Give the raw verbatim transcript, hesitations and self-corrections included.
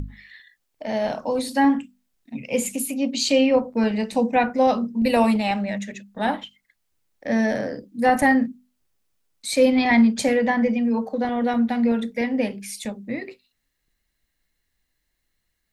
Ee, o yüzden eskisi gibi bir şey yok böyle. Toprakla bile oynayamıyor çocuklar. Ee, zaten şeyin yani çevreden dediğim gibi okuldan oradan buradan gördüklerinin de etkisi çok büyük.